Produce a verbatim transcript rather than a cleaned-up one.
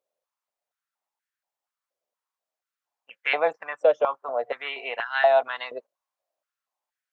table tennis का शौक तो मुझे भी रहा है और मैंने